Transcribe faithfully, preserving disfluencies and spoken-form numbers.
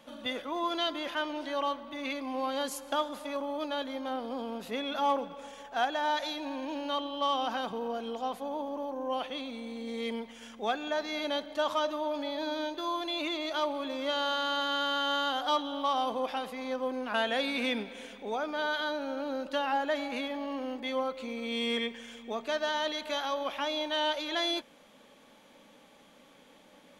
يسبحون بحمد ربهم ويستغفرون لمن في الأرض ألا إن الله هو الغفور الرحيم والذين اتخذوا من دونه أولياء الله حفيظ عليهم وما أنت عليهم بوكيل وكذلك أوحينا إليك